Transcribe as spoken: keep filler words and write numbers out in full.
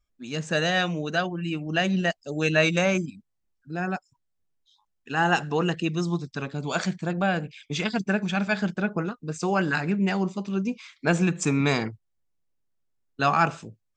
يا سلام، ودولي وليلى وليلاي. لا لا لا لا، بقول لك ايه، بيظبط التراكات. واخر تراك بقى، مش اخر تراك، مش عارف اخر تراك ولا لا، بس هو اللي عاجبني اول فتره دي، نزلة سمان، لو عارفه.